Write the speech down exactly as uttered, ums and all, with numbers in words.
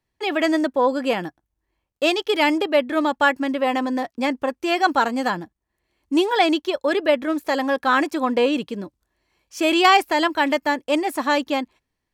ഞാൻ ഇവിടെ നിന്ന് പോകുകയാണ്. എനിക്ക് രണ്ട് ബെഡ്റൂം അപ്പാർട്ട്മെന്റ് വേണമെന്ന് ഞാൻ പ്രത്യേകം പറഞ്ഞതാണ്. നിങ്ങൾ എനിക്ക് ഒരു ബെഡ്റൂം സ്ഥലങ്ങൾ കാണിച്ചുകൊണ്ടേയിരിക്കുന്നു. ശരിയായ സ്ഥലം കണ്ടെത്താൻ എന്നെ സഹായിക്കാൻ